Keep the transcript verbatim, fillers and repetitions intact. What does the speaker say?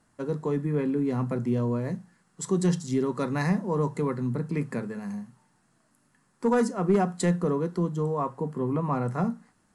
अगर कोई भी वैल्यू यहाँ पर दिया हुआ है उसको जस्ट जीरो करना है और ओके बटन पर क्लिक कर देना है। तो गाइज अभी आप चेक करोगे तो जो आपको प्रॉब्लम आ रहा था